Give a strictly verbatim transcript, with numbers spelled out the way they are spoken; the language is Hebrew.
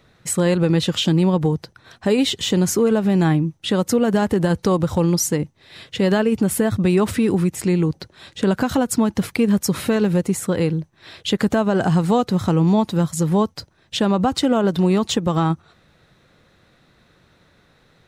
ישראל במשך שנים רבות, האיש שנשאו אליו עיניים, שרצו לדעת את דעתו בכל נושא, שידע להתנסח ביופי ובצלילות, שלקח על עצמו את תפקיד הצופה לבית ישראל, שכתב על אהבות וחלומות ואכזבות, שהמבט שלו על הדמויות שברא,